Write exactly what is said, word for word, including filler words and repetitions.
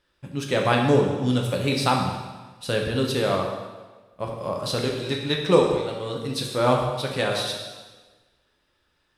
nu skal jeg bare i mål, uden at falde helt sammen. Så jeg bliver nødt til at, at, at, at så løbe lidt, lidt klog på en eller anden måde. Indtil fyrre, så kan jeg